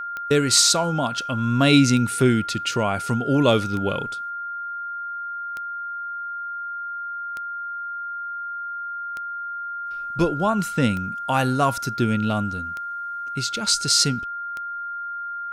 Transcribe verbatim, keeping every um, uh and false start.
There is so much amazing food to try from all over the world. But one thing I love to do in London is just to simply